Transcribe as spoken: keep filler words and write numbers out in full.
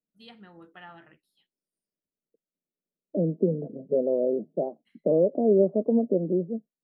días me voy para Barranquilla. Entiendo, mi cielo, Elsa. Todo cayó, fue como quien dice.